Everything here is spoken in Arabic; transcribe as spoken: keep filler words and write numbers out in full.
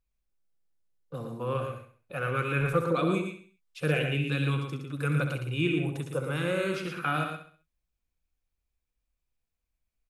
والله انا بقى اللي انا فاكره قوي شارع النيل ده، اللي هو بتبقى جنبك النيل وتفضل ماشي لحد.